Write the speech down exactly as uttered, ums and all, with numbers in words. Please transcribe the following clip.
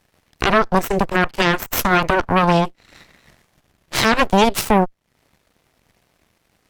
I don't listen to podcasts, so I don't really have a gauge for